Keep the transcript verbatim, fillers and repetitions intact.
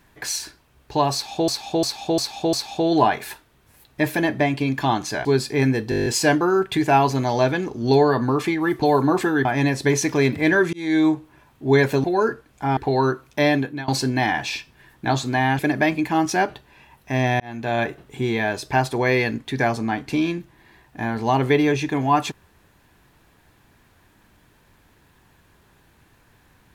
X plus whole, whole, whole, whole, whole life. Infinite banking concept was in the December two thousand eleven Laura Murphy report, Laura Murphy report, and it's basically an interview with a report, uh, report and Nelson Nash. Nelson Nash, infinite banking concept, and uh, he has passed away in two thousand nineteen. And there's a lot of videos you can watch.